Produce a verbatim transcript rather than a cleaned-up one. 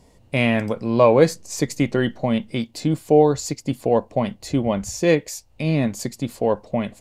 And with lowest, sixty-three point eight two four, sixty-four point two one six, and sixty-four point